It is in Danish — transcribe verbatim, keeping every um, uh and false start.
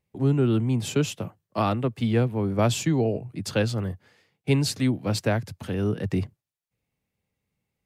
udnyttede min søster og andre piger, hvor vi var syv år i tresserne. Hendes liv var stærkt præget af det.